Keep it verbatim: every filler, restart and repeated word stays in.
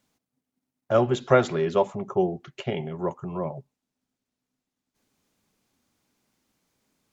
Elvis Presley is often called the king of rock and roll.